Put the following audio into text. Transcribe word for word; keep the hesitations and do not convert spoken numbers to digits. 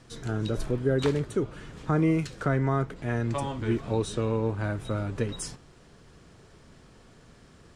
and that's what we are getting too. Honey, kaymak, and we also have uh, dates.